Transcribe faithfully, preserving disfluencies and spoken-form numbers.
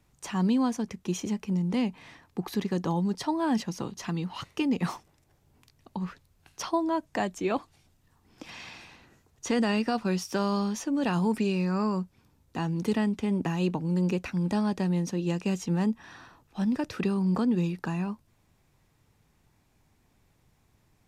잠이 와서 듣기 시작했는데 목소리가 너무 청아하셔서 잠이 확 깨네요. 어, 청아까지요? 제 나이가 벌써 스물아홉이에요. 남들한텐 나이 먹는 게 당당하다면서 이야기하지만 뭔가 두려운 건 왜일까요?